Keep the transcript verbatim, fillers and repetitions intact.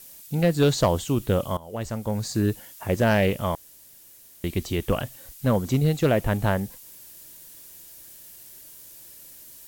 应该只有少数的呃外商公司还在呃一个阶段。那我们今天就来谈谈